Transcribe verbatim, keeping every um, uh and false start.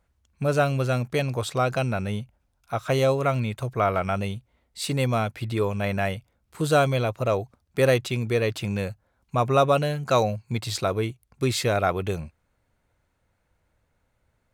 मोजां मोजां पेन गस्ला गान्नानै, आखायाव रांनि थफ्ला लानानै सिनेमा भिडिअ नायनाय फुजा मेलाफोराव बेरायथिं बेरायथिंनो माब्लाबानो गाव मिथिस्लाबै बैसोआ राबोदों।